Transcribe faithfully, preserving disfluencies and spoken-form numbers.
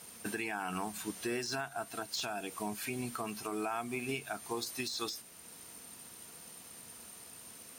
Adriano fu tesa a tracciare confini controllabili a costi sostenibili.